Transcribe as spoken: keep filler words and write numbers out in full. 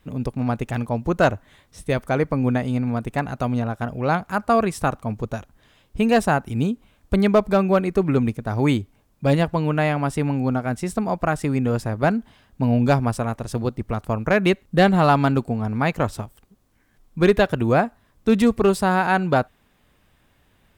untuk mematikan komputer setiap kali pengguna ingin mematikan atau menyalakan ulang atau restart komputer. Hingga saat ini, penyebab gangguan itu belum diketahui. Banyak pengguna yang masih menggunakan sistem operasi Windows tujuh mengunggah masalah tersebut di platform Reddit dan halaman dukungan Microsoft. Berita kedua, tujuh perusahaan bat